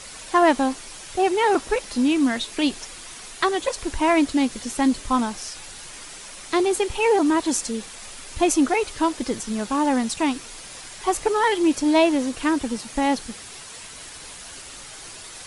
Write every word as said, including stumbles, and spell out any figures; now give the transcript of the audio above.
However, they have now equipped a numerous fleet, and are just preparing to make a descent upon us. And His Imperial Majesty, placing great confidence in your valour and strength, has commanded me to lay this account of his affairs before